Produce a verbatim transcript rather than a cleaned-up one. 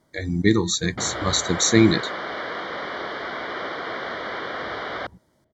And Middlesex must have seen it.